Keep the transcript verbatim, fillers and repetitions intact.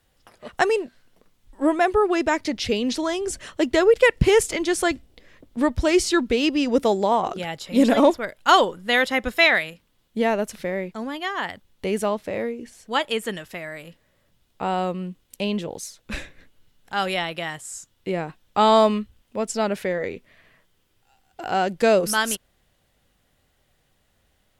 I mean, remember way back to changelings? Like, they would get pissed and just, like, replace your baby with a log. Yeah, changelings you know? were... Oh, they're a type of fairy. Yeah, that's a fairy. Oh, my God. They's all fairies. What isn't a fairy? Um, angels. Oh, yeah, I guess. Yeah. Um, what's not a fairy? Uh, ghosts. Mummy.